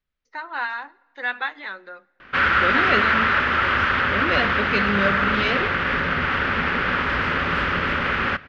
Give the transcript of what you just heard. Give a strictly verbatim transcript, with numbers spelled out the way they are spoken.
Está lá trabalhando. Tô mesmo. Tô mesmo, porque no meu primeiro